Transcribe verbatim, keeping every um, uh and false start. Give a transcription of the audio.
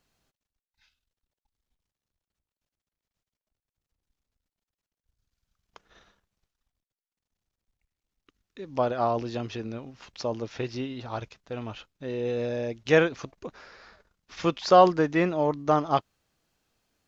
E, bari ağlayacağım şimdi. Futsalda feci hareketlerim var. Ee, ger futbol, futsal dediğin oradan